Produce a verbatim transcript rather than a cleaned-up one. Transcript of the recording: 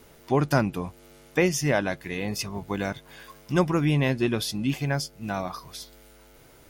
Por tanto, pese a la creencia popular, no proviene de los indígenas navajos.